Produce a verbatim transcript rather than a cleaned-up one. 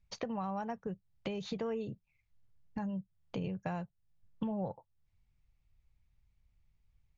しても合わなくってひどい、なんていうかも